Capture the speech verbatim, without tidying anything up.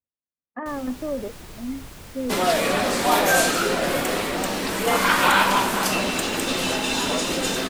ああ、そうですね。そうですね。